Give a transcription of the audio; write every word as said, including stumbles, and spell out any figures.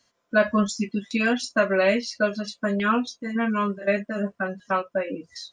La Constitució estableix que els espanyols tenen el dret de defensar el país.